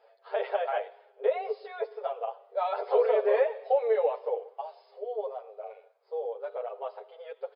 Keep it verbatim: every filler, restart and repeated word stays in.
はいはいはい。練習室なんだ。あ、それで本名はそう。あ、そうなんだ。そうだからまあ先に言っとく